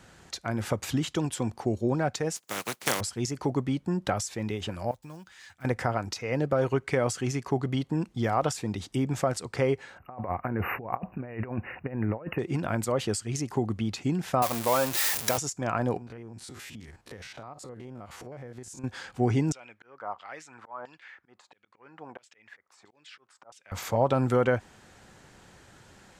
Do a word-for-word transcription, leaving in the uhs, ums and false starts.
Eine Verpflichtung zum Corona-Test bei Rückkehr aus Risikogebieten, das finde ich in Ordnung. Eine Quarantäne bei Rückkehr aus Risikogebieten, ja, das finde ich ebenfalls okay. Aber eine Vorabmeldung, wenn Leute in ein solches Risikogebiet hinfahren wollen, das ist mir eine Umdrehung zu viel. Der Staat soll demnach vorher wissen, wohin seine Bürger reisen wollen, mit der Begründung, dass der Infektionsschutz das erfordern würde.